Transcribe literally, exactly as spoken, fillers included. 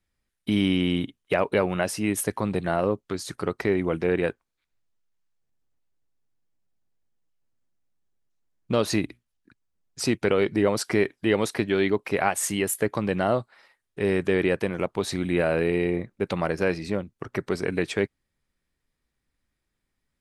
y, y, au- y aún así esté condenado, pues yo creo que igual debería. No, sí, sí, pero eh, digamos que, digamos que yo digo que así esté condenado, eh, debería tener la posibilidad de, de tomar esa decisión, porque pues el hecho de